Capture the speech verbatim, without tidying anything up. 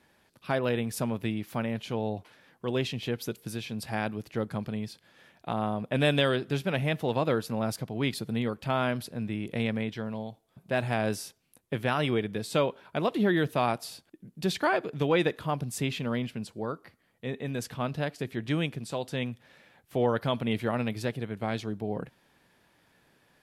highlighting some of the financial relationships that physicians had with drug companies. Um, and then there, there's been a handful of others in the last couple of weeks with the New York Times and the A M A Journal that has evaluated this. So I'd love to hear your thoughts. Describe the way that compensation arrangements work in, in this context. If you're doing consulting for a company, if you're on an executive advisory board.